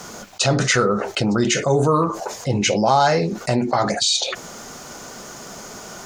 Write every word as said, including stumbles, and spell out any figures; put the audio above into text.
Temperature can reach over in July and August.